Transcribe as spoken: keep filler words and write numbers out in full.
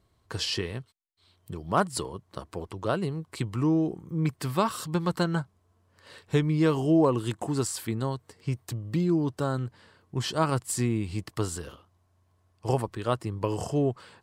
קשה. לעומת זאת, הפורטוגלים קיבלו מטווח במתנה. הם ירו על ריכוז הספינות, התביעו אותן, ושאר הצי התפזר. רוב הפיראטים ברחו